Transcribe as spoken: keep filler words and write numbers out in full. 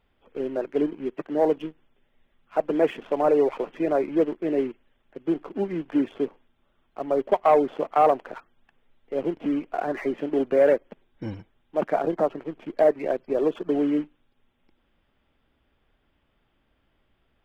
maalgelin iyo technology hadda meesha Soomaaliya wax la siinayo iyadu inay adduunka u iibgeyso ama ay ku caawiso caalamka ee runtii aan haysan dhul beereed marka arrintaas runtii aad iyo aad loo soo dhaweeyay